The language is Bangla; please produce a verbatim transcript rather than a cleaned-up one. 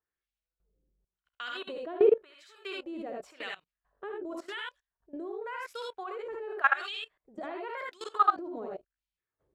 আমি বেকারির পেছন দিক দিয়ে যাচ্ছিলাম আর বুঝলাম নোংরা স্তূপ পড়ে থাকার কারণে জায়গাটা দুর্গন্ধময়।